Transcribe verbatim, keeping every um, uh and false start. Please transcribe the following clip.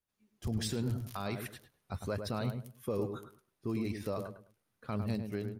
Twngsten, Aifft, Athletau, Ffowc, Ddwyieithog, Carnhedryn,